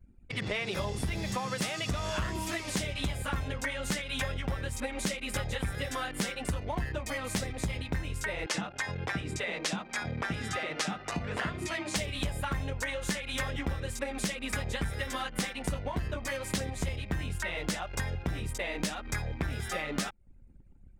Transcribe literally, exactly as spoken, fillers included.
Your pantyhose, sing the chorus and it goes. I'm Slim Shady, yes I'm the real Shady. All you other Slim Shadys are just imitating. So won't the real Slim Shady please stand up? Please stand up, please stand up. Cause I'm Slim Shady, yes I'm the real Shady. All you other Slim Shadys are just imitating. So won't the real Slim Shady please stand up? Please stand up, please stand up.